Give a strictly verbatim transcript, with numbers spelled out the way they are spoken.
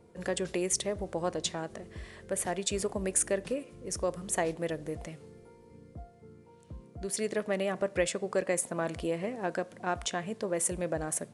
इनका जो टेस्ट है वो बहुत अच्छा आता है। बस सारी चीज़ों को मिक्स करके इसको अब हम साइड में रख देते हैं। दूसरी तरफ मैंने यहाँ पर प्रेशर कुकर का इस्तेमाल किया है। अगर आप चाहें तो वेसल में बना सकते